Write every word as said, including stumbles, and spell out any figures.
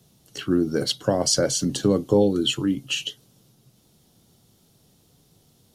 through this process until a goal is reached.